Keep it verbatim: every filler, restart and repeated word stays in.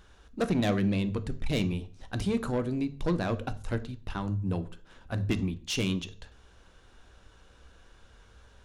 Nothing now remained but to pay me, and he accordingly pulled out a thirty pound note, and bid me change it.